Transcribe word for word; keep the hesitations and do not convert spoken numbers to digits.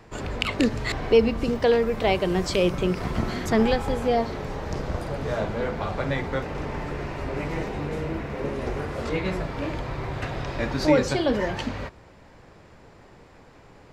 Baby pink colour भी try करना चाहिए आई थिंक। सनग्लासेस यार यार मेरे पापा ने एक बार ये कैसा है तो अच्छे लग रहा है।